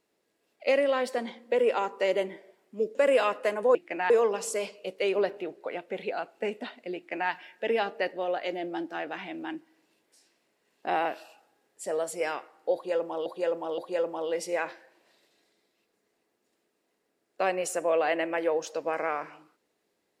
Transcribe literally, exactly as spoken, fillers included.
Erilaisten periaatteiden periaatteena voi olla se, että ei ole tiukkoja periaatteita. Eli nämä periaatteet voi olla enemmän tai vähemmän ää, sellaisia ohjelmallisia, tai niissä voi olla enemmän joustovaraa.